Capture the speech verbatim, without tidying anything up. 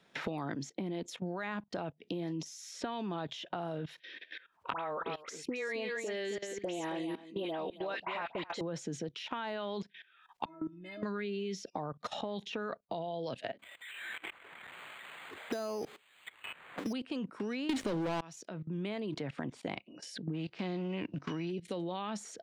forms, and it's wrapped up in so much of our experiences and, you know, what happened to us as a child, our memories, our culture, all of it. So we can grieve the loss of many different things. We can grieve the loss